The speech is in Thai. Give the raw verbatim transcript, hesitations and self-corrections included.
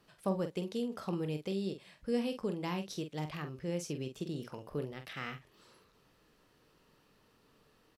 Forward Thinking Community เพื่อให้คุณได้คิดและทำเพื่อชีวิตที่ดีของคุณนะคะ